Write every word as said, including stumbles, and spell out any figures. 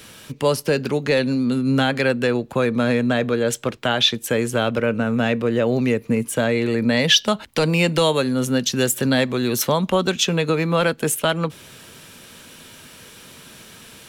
Postoje druge nagrade u kojima je najbolja sportašica izabrana, najbolja umjetnica ili nešto. To nije dovoljno, znači da ste najbolji u svom području, nego vi morate stvarno